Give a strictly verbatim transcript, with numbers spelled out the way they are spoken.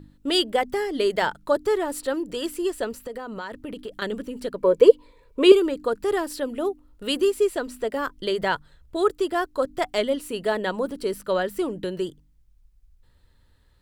మీ గత లేదా కొత్త రాష్ట్రం దేశీయ సంస్థగా మార్పిడికి అనుమతించకపోతే, మీరు మీ కొత్త రాష్ట్రంలో విదేశీ సంస్థగా లేదా పూర్తిగా కొత్త ఎల్ఎల్సీగా నమోదు చేసుకోవాల్సి ఉంటుంది.